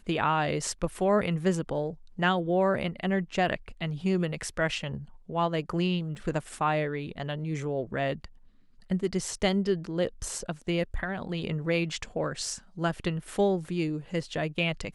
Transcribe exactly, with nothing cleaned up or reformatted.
The eyes, before invisible, now wore an energetic and human expression, while they gleamed with a fiery and unusual red, and the distended lips of the apparently enraged horse left in full view his gigantic